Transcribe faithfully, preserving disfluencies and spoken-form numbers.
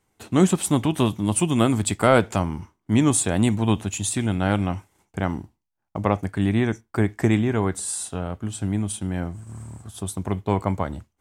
Ну и, собственно, тут отсюда, наверное, вытекают там минусы. Они будут очень сильно, наверное, прям обратно коррелировать с плюсами-минусами, собственно, продуктовой компании.